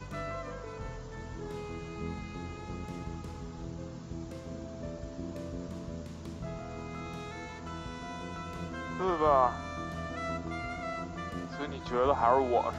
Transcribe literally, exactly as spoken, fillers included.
对吧？所以你觉得还是我